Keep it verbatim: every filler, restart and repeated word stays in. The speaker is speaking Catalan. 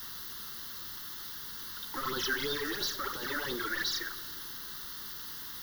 La majoria d'elles pertanyen a Indonèsia.